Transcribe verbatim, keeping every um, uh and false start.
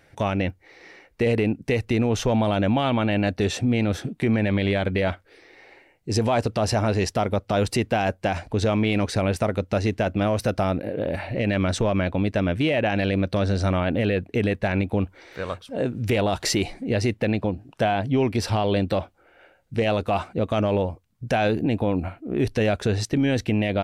mukaan, niin tehtiin, tehtiin uusi suomalainen maailmanennätys, miinus kymmenen miljardia. Ja se vaihtotasehan siis tarkoittaa just sitä, että kun se on miinuksella, niin se tarkoittaa sitä, että me ostetaan enemmän Suomeen kuin mitä me viedään, eli me toisin sanoen eletään niin kuin velaksi. velaksi. Ja sitten niin kuin tämä julkishallintovelka, joka on ollut täy, niin kuin yhtäjaksoisesti myöskin negatiivinen.